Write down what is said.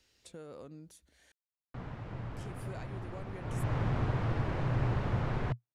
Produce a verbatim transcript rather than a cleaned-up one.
und okay, für Are You the One?